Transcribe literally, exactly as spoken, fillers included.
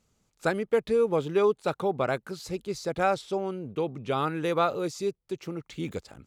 ژَمہِ پیٚٹھٕ وۄزلِیٚو ژَکھو برعکس ہیٚکہِ سیٚٹھاہ سون دۄب جان لیوا ٲسِتھ تہٕ چھُنہٕ ٹھیٖک گژھان۔